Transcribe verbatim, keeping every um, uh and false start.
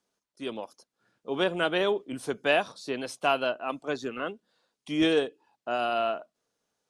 tu es mort. Au Bernabéu, il fait peur, c'est un stade impressionnant. Tu es, euh,